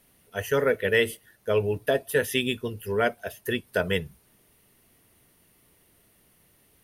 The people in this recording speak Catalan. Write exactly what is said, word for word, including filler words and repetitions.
Això requereix que el voltatge sigui controlat estrictament.